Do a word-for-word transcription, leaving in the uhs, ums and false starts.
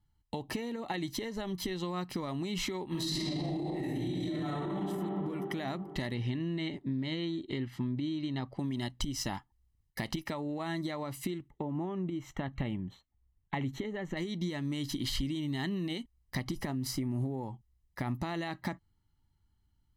Okello alicheza mchezo wake wa mwisho msimu dhidi ya Rams Football Club tarehe nne Mei elfu mbili na kumi na tisa katika uwanja wa Philip Omondi StarTimes. Alicheza zaidi ya mechi ishirini na nne katika msimu huo. Kampala